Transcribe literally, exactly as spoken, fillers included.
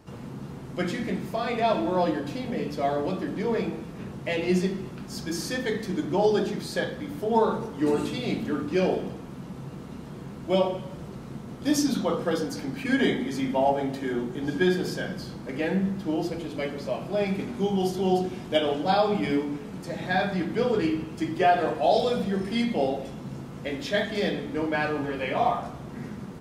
But you can find out where all your teammates are, what they're doing, and is it specific to the goal that you've set before your team, your guild. Well, this is what presence computing is evolving to in the business sense. Again, tools such as Microsoft Lync and Google's tools that allow you to have the ability to gather all of your people and check in no matter where they are.